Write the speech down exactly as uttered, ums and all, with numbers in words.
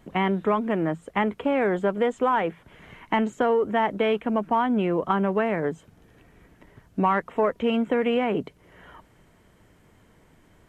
and drunkenness and cares of this life, and so that day come upon you unawares. Mark fourteen thirty-eight.